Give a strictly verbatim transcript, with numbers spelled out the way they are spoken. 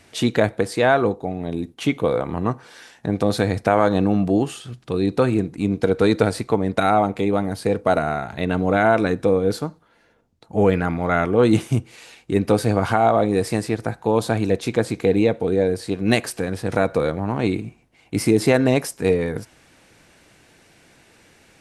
chica especial o con el chico, digamos, ¿no? Entonces estaban en un bus toditos y, en- y entre toditos así comentaban qué iban a hacer para enamorarla y todo eso, o enamorarlo, y, y entonces bajaban y decían ciertas cosas y la chica si quería podía decir next en ese rato, digamos, ¿no? Y, y si decía next, eh,